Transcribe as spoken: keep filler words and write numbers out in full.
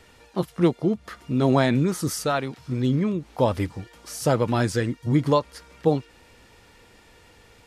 Não se preocupe, não é necessário nenhum código. Saiba mais em wiglot ponto com.